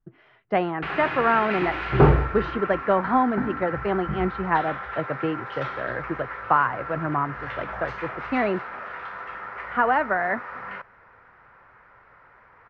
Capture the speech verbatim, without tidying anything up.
Diane's chaperone, and that she wish she would like go home and take care of the family. And she had a like a baby sister who's like five when her mom just like starts disappearing. However,